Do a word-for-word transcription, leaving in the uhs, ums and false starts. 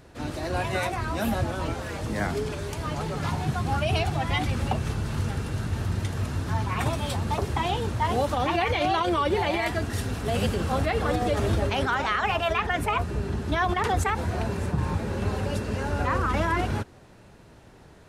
Chạy lên đi em, nhớ lên nữa. Dạ. Đi héo ngồi trên này đi. Ủa còn ghế này lo ngồi với lại lấy cái tiền con ghế ngồi với chị. Em ngồi đỡ đây, đây lát lên sách. Nhớ không lát lên sách. Đó ngồi ơi.